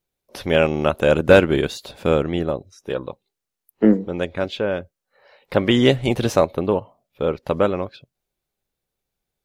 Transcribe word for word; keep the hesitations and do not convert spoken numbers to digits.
mer än att det är derby just för Milans del då. Mm. Men den kanske kan bli intressant ändå för tabellen också.